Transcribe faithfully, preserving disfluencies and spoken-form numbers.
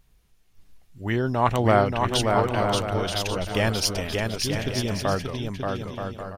We're not allowed to export to Afghanistan due to the embargo.